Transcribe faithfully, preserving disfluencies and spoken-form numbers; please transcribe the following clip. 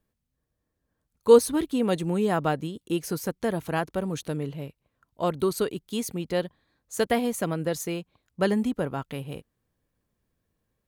کؤسور کی مجموعی آبادی ایک سو ستر افراد پر مشتمل ہے اور دو سو اکیس میٹر سطح سمندر سے بلندی پر واقع ہے۔